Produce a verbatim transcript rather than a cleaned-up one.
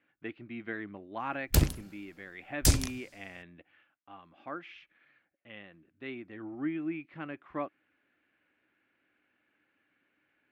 They can be very melodic, they can be very heavy and um, harsh, and they they really kind of cru-